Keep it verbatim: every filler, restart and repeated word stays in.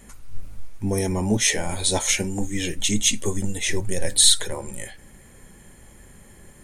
Moja mamusia zawsze mówi, że dzieci powinny się ubierać skromnie.